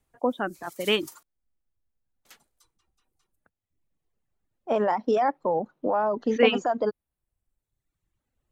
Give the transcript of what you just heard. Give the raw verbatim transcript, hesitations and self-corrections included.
santafereño. El ajiaco. Wow, qué Sí, interesante.